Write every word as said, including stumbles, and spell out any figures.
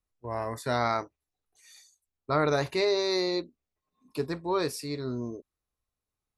Wow, o sea, la verdad es que, ¿qué te puedo decir?